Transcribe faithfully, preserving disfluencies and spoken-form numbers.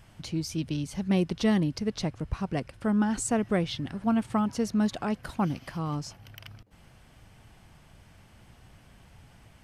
Two C Vs have made the journey to the Czech Republic for a mass celebration of one of France's most iconic cars.